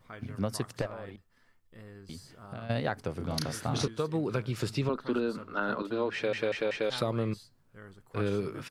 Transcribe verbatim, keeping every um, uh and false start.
w nocy w teorii. Jak to wygląda w Stanach? To był taki festiwal, który odbywał się, się, się, się w samym